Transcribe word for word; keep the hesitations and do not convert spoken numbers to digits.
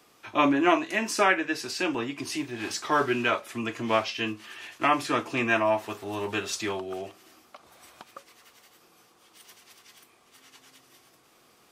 Um, and on the inside of this assembly, you can see that it's carboned up from the combustion. And I'm just going to clean that off with a little bit of steel wool.